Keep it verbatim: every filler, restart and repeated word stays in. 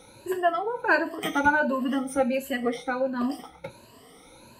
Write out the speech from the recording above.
Ainda não compraram, porque eu tava na dúvida, não sabia se ia gostar ou não.